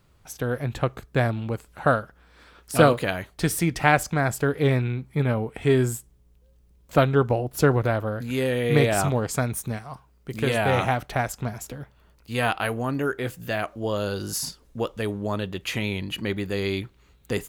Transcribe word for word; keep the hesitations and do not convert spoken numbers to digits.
and took them with her. So okay. to see Taskmaster in, you know, his Thunderbolts or whatever yeah, makes yeah. more sense now because yeah. they have Taskmaster. Yeah, I wonder if that was what they wanted to change. Maybe they they